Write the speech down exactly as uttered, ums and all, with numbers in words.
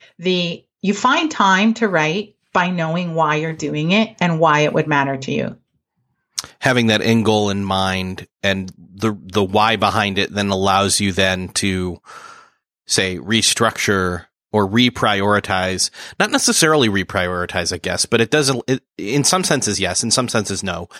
The you find time to write by knowing why you're doing it and why it would matter to you. Having that end goal in mind and the the why behind it then allows you then to, say, restructure or reprioritize. Not necessarily reprioritize, I guess, but it does, it, in some senses, yes, in some senses, no.